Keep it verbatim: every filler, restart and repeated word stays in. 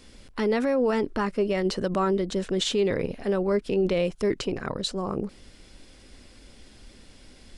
I never went back again to the bondage of machinery and a working day thirteen hours long.